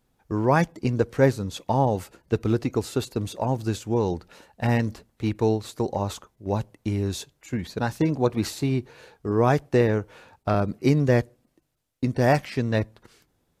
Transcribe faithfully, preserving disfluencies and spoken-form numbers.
right in the presence of the political systems of this world, and people still ask, what is truth? And I think what we see right there um, in that interaction that